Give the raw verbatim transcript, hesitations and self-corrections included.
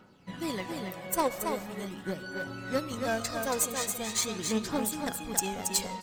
对了，对了，造造福的理论，人民的创造性实践是理论创新的不解人权。